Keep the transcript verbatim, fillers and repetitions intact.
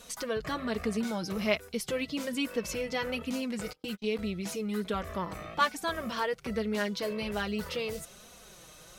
Festival का मरकजी मौजू है। इस स्टोरी की मजीद तफसील जानने के लिए विजिट कीजिए B B C news dot com. Pakistan और भारत के दरमियान चलने वाली ट्रेन